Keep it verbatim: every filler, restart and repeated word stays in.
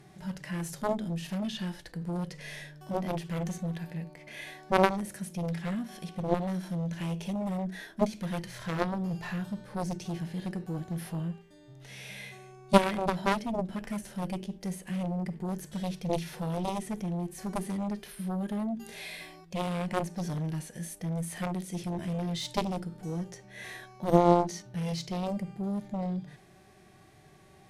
Podcast rund um Schwangerschaft, Geburt und entspanntes Mutterglück. Mein Name ist Christine Graf, ich bin Mama von drei Kindern und ich bereite Frauen und Paare positiv auf ihre Geburten vor. Ja, in der heutigen Podcast-Folge gibt es einen Geburtsbericht, den ich vorlese, der mir zugesendet wurde, der ganz besonders ist, denn es handelt sich um eine stille Geburt. Und bei stillen Geburten